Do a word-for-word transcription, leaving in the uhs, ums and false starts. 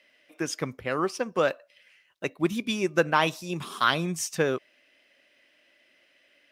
this comparison, but like, would he be the Nyheim Hines to